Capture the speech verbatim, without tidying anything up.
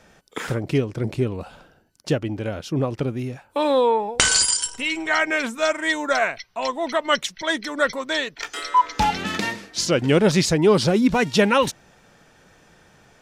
Tranquil, tranquil. Ja vindràs un altre dia. Oh! Tinc ganes de riure! Algú que m'expliqui un acudit! Senyores i senyors, ahir vaig anar al...